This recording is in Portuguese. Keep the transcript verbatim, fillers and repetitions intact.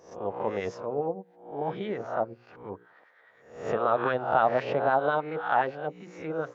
no começo eu morria, sabe? Tipo, você não aguentava chegar na metade da piscina,